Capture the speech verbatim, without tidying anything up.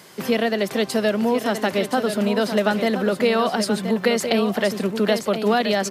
El cierre del estrecho de Hormuz hasta que Estados Unidos levante el bloqueo a sus buques e infraestructuras portuarias.